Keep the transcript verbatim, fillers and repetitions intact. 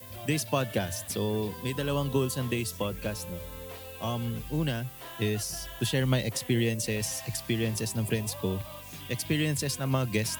Days Podcast. So, may dalawang goals ang Days Podcast, no? Um, una is to share my experiences, experiences ng friends ko, experiences ng mga guests